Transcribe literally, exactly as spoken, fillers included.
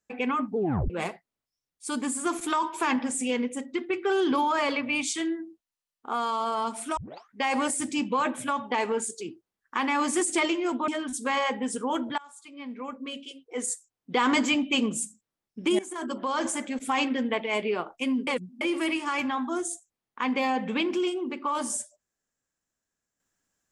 I cannot go anywhere. So this is a flock fantasy, and it's a typical lower elevation uh, flock diversity, bird flock diversity. And I was just telling you about hills where this road blasting and road making is damaging things. These are the birds that you find in that area in very, very high numbers, and they are dwindling because